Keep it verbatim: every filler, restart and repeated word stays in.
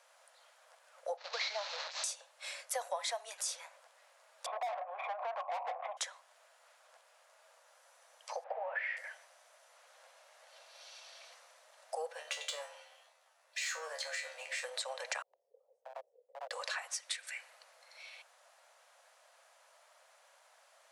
我不过是让刘琦在皇上面前交代了您神宗的国本罪证，不过是国本之争，说的就是明神宗的长夺太子之位。